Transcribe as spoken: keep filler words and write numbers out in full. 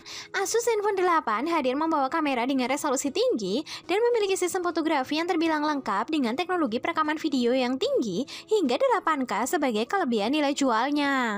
Asus ZenFone delapan hadir membawa kamera dengan resolusi tinggi dan memiliki sistem fotografi yang terbilang lengkap dengan teknologi perekaman video yang tinggi hingga delapan K sebagai kelebihan nilai jualnya.